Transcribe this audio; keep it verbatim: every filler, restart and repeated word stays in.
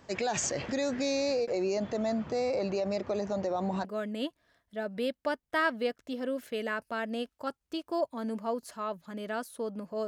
de clase. Creo que evidentemente el día miércoles donde vamos a गर्ने र बेपत्ता व्यक्तिहरू फेला पार्ने कत्तिको अनुभव छ भनेर सोध्नुहोस्।